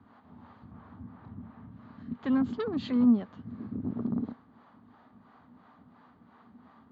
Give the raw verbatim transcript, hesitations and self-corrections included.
Ты нас любишь или нет?